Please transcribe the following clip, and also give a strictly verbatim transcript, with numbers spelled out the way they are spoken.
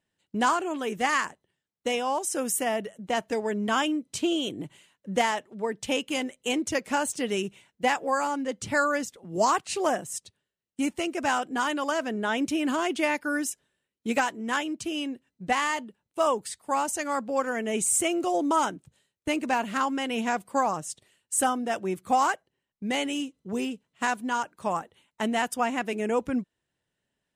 Not only that, they also said that there were nineteen that were taken into custody that were on the terrorist watch list. You think about nine eleven, nineteen hijackers. You got nineteen bad folks crossing our border in a single month. Think about how many have crossed. Some that we've caught, many we have not caught. And that's why having an open